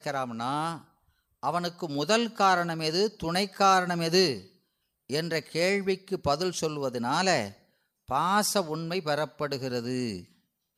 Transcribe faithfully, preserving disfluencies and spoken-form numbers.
இருக்கிறாம்னா அவனுக்கு முதல் காரணம் எது, துணை காரணம் எது என்ற கேள்விக்கு பதில் சொல்வதனால பாச உண்மை பெறப்படுகிறது.